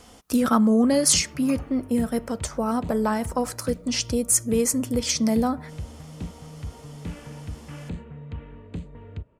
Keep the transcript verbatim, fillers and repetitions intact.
Die Ramones spielten ihr Repertoire bei Liveauftritten stets wesentlich schneller